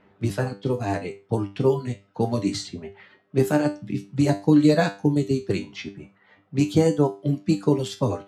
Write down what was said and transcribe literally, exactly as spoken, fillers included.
vi farà trovare poltrone comodissime, vi, farà, vi, vi accoglierà come dei principi. Vi chiedo un piccolo sforzo.